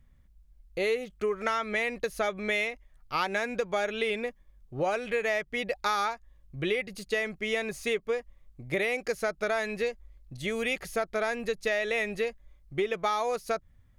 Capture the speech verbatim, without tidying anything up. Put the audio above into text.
एहि टूर्नामेण्टसबमे आनन्द Berlin, world rapid आ blitz championship, ग्रेंक शतरञ्ज, ज्यूरिख शतरञ्ज चैलेञ्ज, बिलबाओ शतरञ्ज प्रतियोगिता, आ लीड्स शतरञ्ज प्रतियोगिता शामिल अछि।